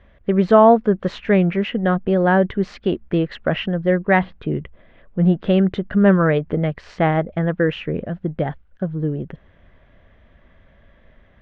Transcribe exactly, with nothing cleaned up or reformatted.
They resolved that the stranger should not be allowed to escape the expression of their gratitude when he came to commemorate the next sad anniversary of the death of Louis the